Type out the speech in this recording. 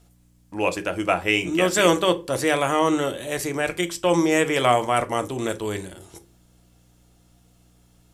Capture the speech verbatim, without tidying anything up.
luo sitä hyvää henkeä. No se on totta. Siellähän on esimerkiksi Tommi Evila on varmaan tunnetuin